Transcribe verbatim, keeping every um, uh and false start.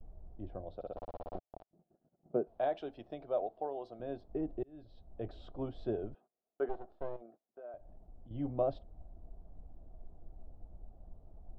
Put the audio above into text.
eternal separation. But actually, if you think about what pluralism is, it is exclusive because it's saying that you must